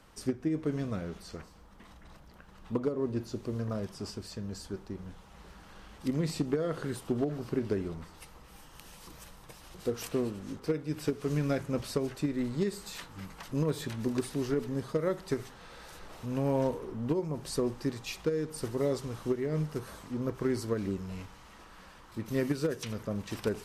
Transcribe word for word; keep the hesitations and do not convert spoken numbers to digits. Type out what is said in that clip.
Святые поминаются. Богородица поминается со всеми святыми. И мы себя Христу Богу предаем. Так что традиция поминать на псалтире есть, носит богослужебный характер, но дома псалтирь читается в разных вариантах и на произволении. Ведь не обязательно там читать